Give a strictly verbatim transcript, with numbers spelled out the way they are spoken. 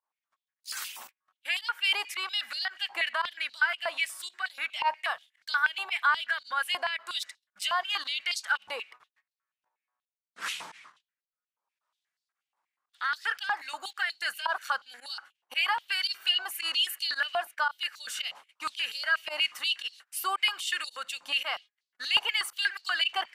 हेरा फेरी three में villain का किरदार निभाएगा ये सुपर हिट एक्टर। कहानी में आएगा मजेदार ट्विस्ट, जानिए लेटेस्ट अपडेट। आखिरकार लोगों का इंतजार खत्म हुआ। हेरा फेरी फिल्म सीरीज के लवर्स काफी खुश हैं क्योंकि हेरा फेरी थ्री की शूटिंग शुरू हो चुकी है, लेकिन इस फिल्म को लेकर